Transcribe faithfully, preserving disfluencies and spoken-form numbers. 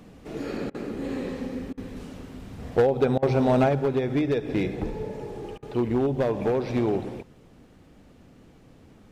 Ovdje možemo najbolje vidjeti tu ljubav Božju